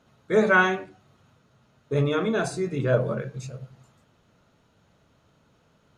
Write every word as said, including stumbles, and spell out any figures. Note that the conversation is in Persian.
بهرنگ، بنیامین از سوی دیگر وارد میشود